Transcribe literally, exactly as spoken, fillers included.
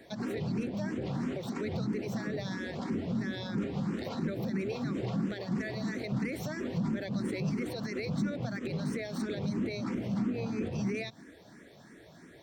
feminista, por supuesto utilizar la, la, lo femenino para entrar en las empresas, para conseguir esos derechos, para que no sean solamente eh, ideas